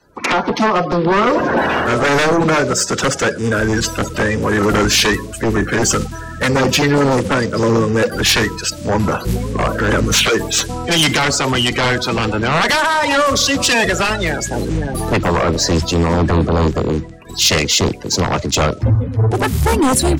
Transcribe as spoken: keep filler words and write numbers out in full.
capital of the world? They all know the statistic, you know, there's fifteen, whatever it is, sheep for every person. And they genuinely think, a lot of them, that the sheep just wander like around the streets. You know, you go somewhere, you go to London, they're like, ah, you're all sheep shaggers, aren't you? It's like, yeah. People overseas generally don't believe that we shag sheep. It's not like a joke. But the thing is, we